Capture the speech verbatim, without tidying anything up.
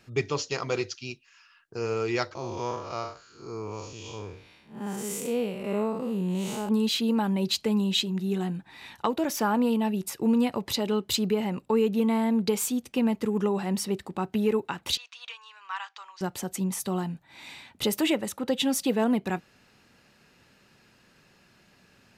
bytostně americký, jak nejhlavnějším a nejčtenějším dílem. Autor sám jej navíc umně opředl příběhem o jediném desítky metrů dlouhém svitku papíru a třítýdenním maratonu za psacím stolem. Přestože ve skutečnosti velmi prav...